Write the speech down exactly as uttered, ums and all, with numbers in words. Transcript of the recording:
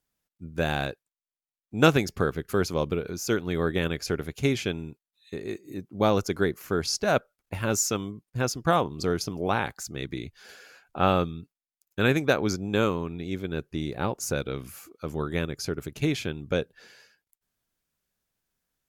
that nothing's perfect, first of all, but certainly organic certification, it, it, while it's a great first step, has some has some problems or some lacks maybe. Um, and I think that was known even at the outset of, of organic certification. But